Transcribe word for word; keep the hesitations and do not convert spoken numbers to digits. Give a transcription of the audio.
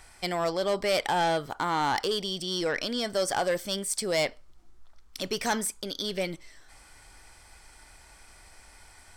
or a little bit of uh, A D D or any of those other things to it, it becomes an even